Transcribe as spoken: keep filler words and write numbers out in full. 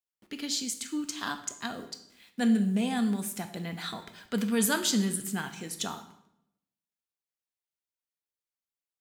because she's too tapped out, then the man will step in and help. But the presumption is it's not his job.